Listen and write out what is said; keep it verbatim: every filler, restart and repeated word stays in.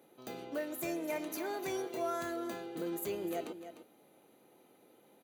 Mừng sinh nhật Chúa vinh quang, mừng sinh nhật